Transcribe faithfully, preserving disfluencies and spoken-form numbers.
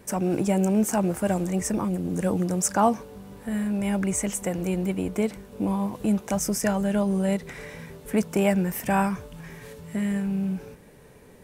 Gjennom den samme forandring som andre ungdom skal, med å bli selvstendige individer, med å innta sosiale roller, flytte hjemmefra.